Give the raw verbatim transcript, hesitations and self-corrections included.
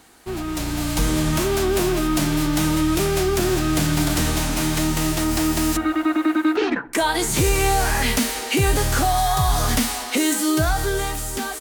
God is here, hear the call.